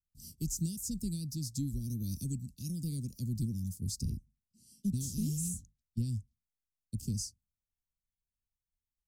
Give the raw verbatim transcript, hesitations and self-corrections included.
It's not something I'd just do right away. I would. I don't think I would ever do it on a first date. A now, kiss? I ha- yeah, a kiss.